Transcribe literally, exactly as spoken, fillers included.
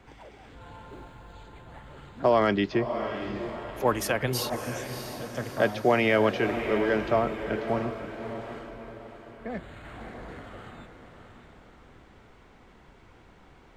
How long on D T? forty seconds. At twenty, I want you to, we're going to taunt at twenty. Okay.